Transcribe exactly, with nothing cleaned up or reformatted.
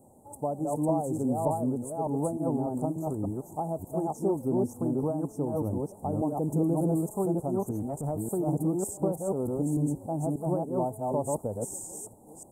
But his lies and violence that reign in our country. I have three children and three grandchildren. I want them to live in a free country, to have freedom to express their opinions and have great life prospects.